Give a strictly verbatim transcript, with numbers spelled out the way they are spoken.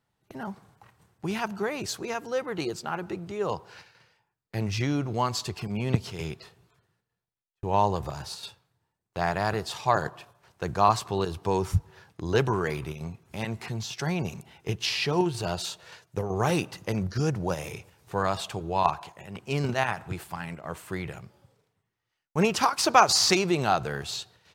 You know, we have grace. We have liberty. It's not a big deal. And Jude wants to communicate to all of us that at its heart, the gospel is both liberating and constraining. It shows us the right and good way for us to walk, and in that we find our freedom. When he talks about saving others,